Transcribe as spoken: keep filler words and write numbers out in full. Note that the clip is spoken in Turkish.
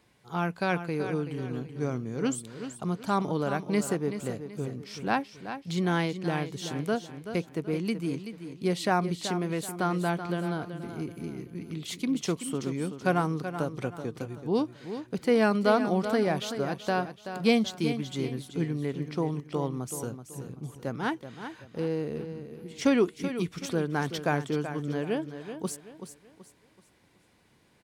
arka arkaya öldüğünü görmüyoruz. Ama tam olarak ne sebeple ölmüşler? Cinayetler dışında pek de belli değil. Yaşam biçimi ve standartlarına ilişkin birçok soruyu karanlıkta bırakıyor tabii bu. Öte yandan orta yaşlı, hatta genç diyebileceğimiz ölümlerin çoğunlukta olması muhtemel. Şöyle ipuçlarından çıkartıyoruz bunları. O